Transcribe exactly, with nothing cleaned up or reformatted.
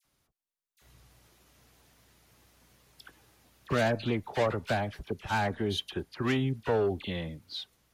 Bradley quarterbacked the Tigers to three bowl games.